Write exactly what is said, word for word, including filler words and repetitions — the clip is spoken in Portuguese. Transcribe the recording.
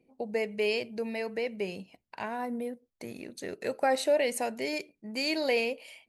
O bebê do meu bebê. Ai, meu Deus, eu, eu quase chorei só de, de ler